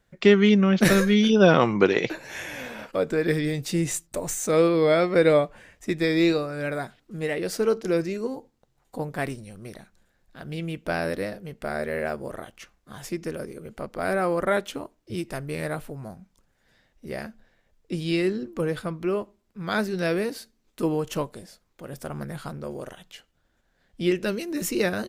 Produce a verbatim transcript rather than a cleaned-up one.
qué vino esta vida, hombre? Oh, tú eres bien chistoso, weón, pero si te digo, de verdad. Mira, yo solo te lo digo con cariño. Mira, a mí mi padre, mi padre era borracho. Así te lo digo. Mi papá era borracho y también era fumón, ¿ya? Y él, por ejemplo, más de una vez tuvo choques por estar manejando borracho. Y él también decía,